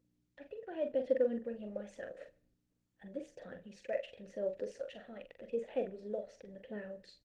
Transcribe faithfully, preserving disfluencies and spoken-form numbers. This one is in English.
I think I had better go and bring him myself. And this time he stretched himself to such a height that his head was lost in the clouds.